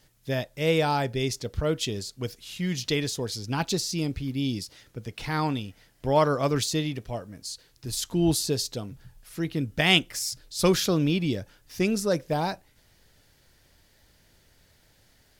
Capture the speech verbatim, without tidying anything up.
that A I-based approaches with huge data sources, not just C M P Ds, but the county, broader other city departments, the school system, freaking banks, social media, things like that.